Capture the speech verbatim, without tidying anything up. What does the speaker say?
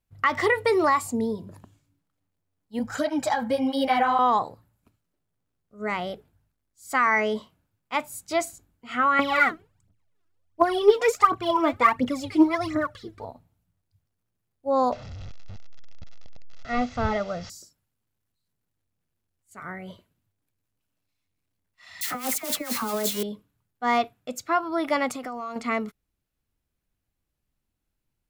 I could have been less mean. You couldn't have been mean at all. Right. Sorry. That's just how I am. Well, you need to stop being like that because you can really hurt people. Well, I thought it was... Sorry. I accept your apology, but it's probably gonna take a long time.